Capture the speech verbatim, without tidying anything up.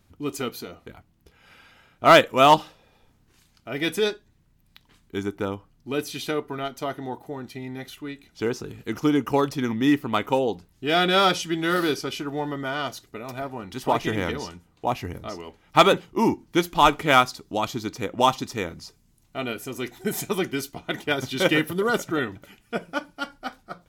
Let's hope so. Yeah. All right. Well, I think that's it. Is it though? Let's just hope we're not talking more quarantine next week. Seriously. Including quarantining me for my cold. Yeah, I know. I should be nervous. I should have worn my mask, but I don't have one. Just wash your hands. Wash your hands. I will. How about, ooh, this podcast washes its, ha- washed its hands. I don't know. It sounds like, it sounds like this podcast just came from the restroom.